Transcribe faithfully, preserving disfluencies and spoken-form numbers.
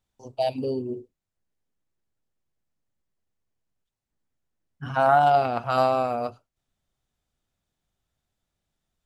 Bamboo. हाँ हाँ।